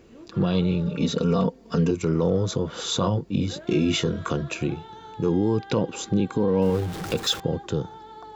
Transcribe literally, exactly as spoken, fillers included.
Mining is allowed under the laws of Southeast Asian country, the world's top nickel ore exporter.